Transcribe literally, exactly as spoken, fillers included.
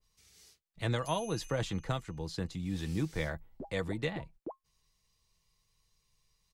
And they're always fresh and comfortable since you use a new pair every day.